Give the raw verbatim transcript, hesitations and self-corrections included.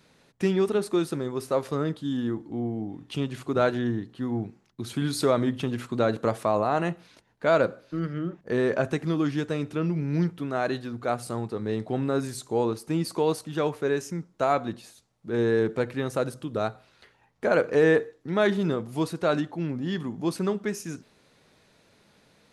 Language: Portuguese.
Tem outras coisas também. Você estava falando que o, tinha dificuldade, que o, os filhos do seu amigo tinham dificuldade para falar, né? Cara, Uhum. é, a tecnologia está entrando muito na área de educação também, como nas escolas. Tem escolas que já oferecem tablets, para a criançada estudar. Cara, é, imagina, você tá ali com um livro, você não precisa.